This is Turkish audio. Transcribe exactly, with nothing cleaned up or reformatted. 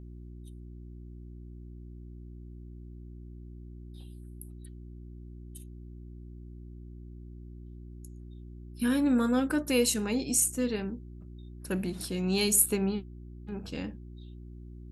Yani Manavgat'ta yaşamayı isterim. Tabii ki. Niye istemeyeyim ki?